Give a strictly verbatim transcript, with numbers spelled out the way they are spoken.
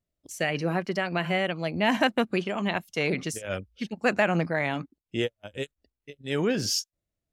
say, do I have to dunk my head? I'm like, no, you don't have to. Just yeah. put that on the ground. Yeah. It, it, it was,